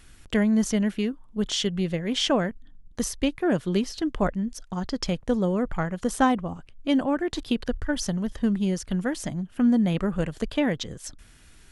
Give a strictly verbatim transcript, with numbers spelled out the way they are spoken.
During this interview, which should be very short, the speaker of least importance ought to take the lower part of the sidewalk in order to keep the person with whom he is conversing from the neighborhood of the carriages.